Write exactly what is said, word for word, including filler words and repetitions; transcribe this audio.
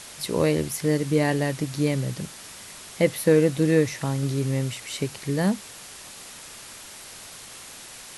Hiç o elbiseleri bir yerlerde giyemedim. Hepsi öyle duruyor şu an giyilmemiş bir şekilde.